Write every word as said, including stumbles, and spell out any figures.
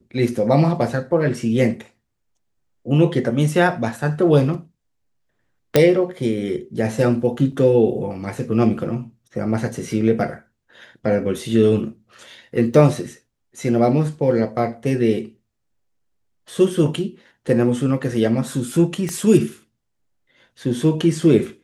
Listo, vamos a pasar por el siguiente. Uno que también sea bastante bueno, pero que ya sea un poquito más económico, ¿no? Sea más accesible para, para el bolsillo de uno. Entonces, si nos vamos por la parte de Suzuki, tenemos uno que se llama Suzuki Swift. Suzuki Swift.